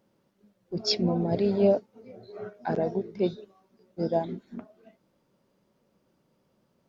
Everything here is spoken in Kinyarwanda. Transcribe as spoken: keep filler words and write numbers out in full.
ukimumariye aragutererana